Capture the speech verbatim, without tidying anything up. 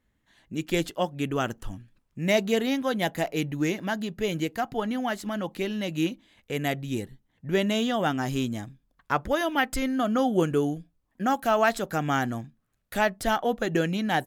nikech ok gidwar tho. Ne giringo nyaka e dwe ma gipenje kapo ni wach manokelnegi en adier. Dwe ne iye owang' ahinya. Apuoyo matin no nowuondou. Nokawacho kamano, kata obedo ni nath